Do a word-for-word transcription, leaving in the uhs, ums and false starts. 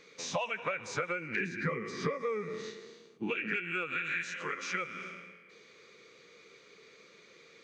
Sonic Man seven is confirmed. Link in the description.